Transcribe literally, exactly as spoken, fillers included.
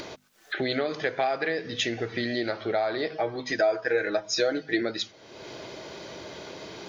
Fu inoltre padre di cinque figli naturali avuti da altre relazioni prima di sposarsi.